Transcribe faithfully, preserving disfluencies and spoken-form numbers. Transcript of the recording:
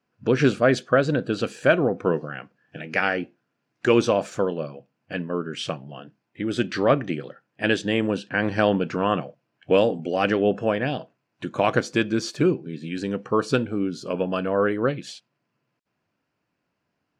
Bush is vice president. There's a federal program, and a guy goes off furlough and murders someone. He was a drug dealer, and his name was Angel Medrano. Well, Blodgett will point out, Dukakis did this too. He's using a person who's of a minority race.